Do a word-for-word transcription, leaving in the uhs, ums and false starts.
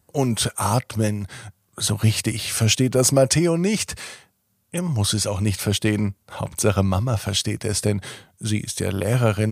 und atmen. So richtig versteht das Matteo nicht. Er muss es auch nicht verstehen. Hauptsache Mama versteht es, denn sie ist ja Lehrerin